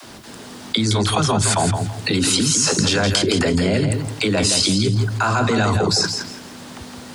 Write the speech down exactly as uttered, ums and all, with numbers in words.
Ils ont trois enfants, les fils Jack et Daniel et la fille Arabella Rose.